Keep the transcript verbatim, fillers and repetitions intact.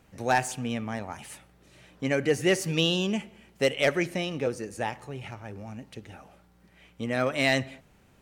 blessed me in my life. You know, does this mean that everything goes exactly how I want it to go? You know, and